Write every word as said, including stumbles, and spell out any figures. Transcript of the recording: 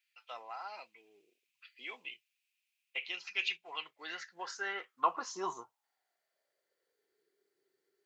lá no filme é que ele fica te empurrando coisas que você não precisa.